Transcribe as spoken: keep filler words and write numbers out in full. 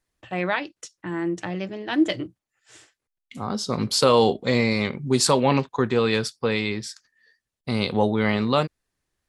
playwright, and I live in London. Awesome. So uh, we saw one of Cordelia's plays uh, while we were in London.